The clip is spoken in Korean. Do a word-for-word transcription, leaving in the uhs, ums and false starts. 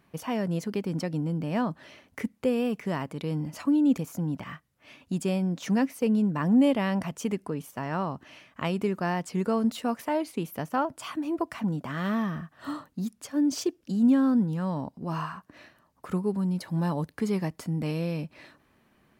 사연이 소개된 적 있는데요. 그때 그 아들은 성인이 됐습니다. 이젠 중학생인 막내랑 같이 듣고 있어요. 아이들과 즐거운 추억 쌓을 수 있어서 참 행복합니다. 이천십이 년이요. 와, 그러고 보니 정말 엊그제 같은데